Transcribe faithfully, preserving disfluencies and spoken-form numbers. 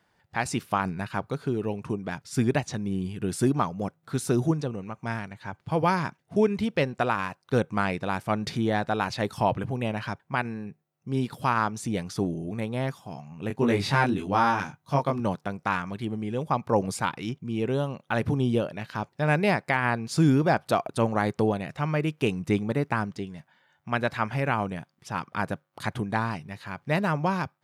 passive fund นะครับก็คือลงทุนแบบซื้อดัชนีหรือซื้อเหมาหมดคือซื้อหุ้นจำนวนมากๆนะครับเพราะว่าหุ้นที่เป็นตลาดเกิดใหม่ตลาดฟรอนเทียร์ตลาดชายขอบอะไรพวกนี้นะครับมันมีความเสี่ยงสูงในแง่ของ regulation หรือว่าข้อกำหนดต่างๆบางทีมันมีเรื่องความโปร่งใสมีเรื่องอะไรพวกนี้เยอะนะครับดังนั้นเนี่ยการซื้อแบบเจาะจงรายตัวเนี่ยถ้าไม่ได้เก่งจริงไม่ได้ตามจริงเนี่ยมันจะทำให้เราเนี่ยอาจจะขาดทุนได้นะครับแนะนำว่า